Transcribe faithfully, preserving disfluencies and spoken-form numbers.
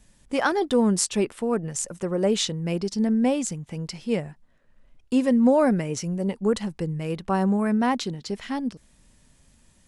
The unadorned straightforwardness of the relation made it an amazing thing to hear, even more amazing than it would have been made by a more imaginative handler.